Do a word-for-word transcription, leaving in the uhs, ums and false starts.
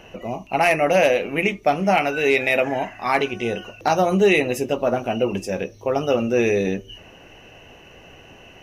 இருக்கும். ஆனா என்னோட விழி பந்தானது எந்நேரமும் ஆடிக்கிட்டே இருக்கும். அதை வந்து எங்க சித்தப்பா தான் கண்டுபிடிச்சாரு. குழந்தை வந்து